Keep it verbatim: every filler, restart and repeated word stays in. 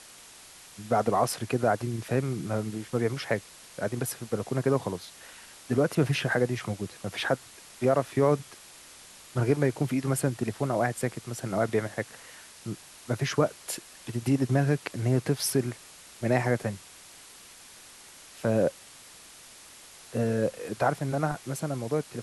بعد العصر كده قاعدين فاهم، ما مش ما بيعملوش حاجه، قاعدين بس في البلكونه كده وخلاص. دلوقتي ما فيش الحاجه دي، مش موجوده. ما فيش حد بيعرف يقعد من غير ما يكون في ايده مثلا تليفون، او قاعد ساكت مثلا، او قاعد بيعمل حاجه. م- ما فيش وقت بتديه لدماغك ان هي تفصل من اي حاجه تانية. ف آه، انت عارف ان انا مثلا موضوع التليفون